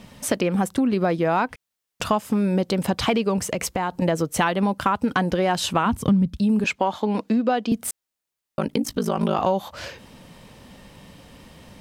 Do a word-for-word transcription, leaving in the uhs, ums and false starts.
Außerdem hast du, lieber Jörg, getroffen mit dem Verteidigungsexperten der Sozialdemokraten Andreas Schwarz und mit ihm gesprochen über die Z- und insbesondere auch